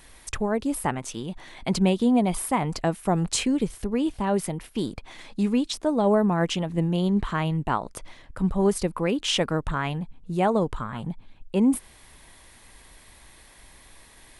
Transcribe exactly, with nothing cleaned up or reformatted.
toward Yosemite, and making an ascent of from two to three thousand feet, you reach the lower margin of the main pine belt, composed of great sugar pine, yellow pine, in